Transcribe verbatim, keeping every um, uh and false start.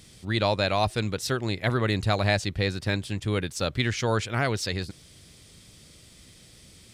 read all that often, but certainly everybody in Tallahassee pays attention to it. It's uh, Peter Schorsch, and I always say his